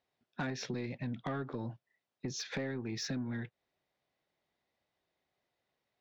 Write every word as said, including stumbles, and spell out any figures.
Islay and Argyll is fairly similar.